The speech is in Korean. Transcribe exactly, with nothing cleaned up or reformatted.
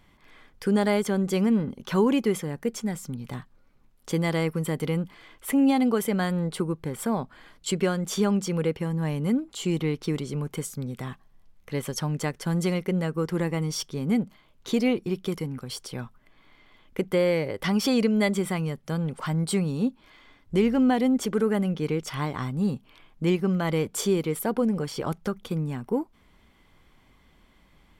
두 나라의 전쟁은 겨울이 돼서야 끝이 났습니다. 제 나라의 군사들은 승리하는 것에만 조급해서 주변 지형지물의 변화에는 주의를 기울이지 못했습니다. 그래서 정작 전쟁을 끝나고 돌아가는 시기에는 길을 잃게 된 것이지요. 그때 당시에 이름난 재상이었던 관중이 늙은 말은 집으로 가는 길을 잘 아니 늙은 말의 지혜를 써보는 것이 어떻겠냐고